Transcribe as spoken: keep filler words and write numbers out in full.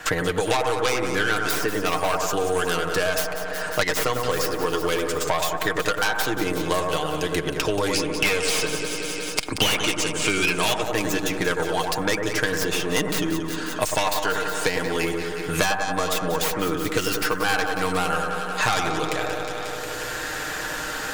family. But while they're waiting, they're not just sitting on a hard floor and on a desk, like at some places where they're waiting for foster care, but they're actually being loved on. They're given toys and gifts and blankets and food and all the things that you could ever want to make the transition into a foster family that much more smooth, because it's traumatic no matter how you look at it.